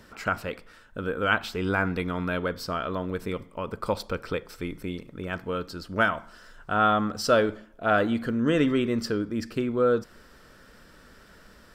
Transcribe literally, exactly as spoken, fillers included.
traffic that they're actually landing on their website, along with the or the cost per click for the, the, the AdWords as well. Um, so uh, you can really read into these keywords.